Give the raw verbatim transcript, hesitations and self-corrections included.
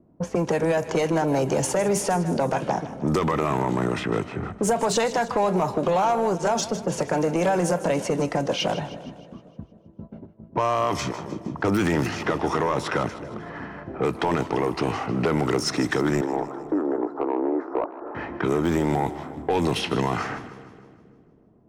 Intervjua tjedna Medija servisa. Dobar dan. Dobar dan vama još i večer. Za početak odmah u glavu, zašto ste se kandidirali za predsjednika države? Pa, kad vidim kako Hrvatska tone, poglavito demografski, kad vidimo izmjenu stanovništva, kada vidimo odnos prema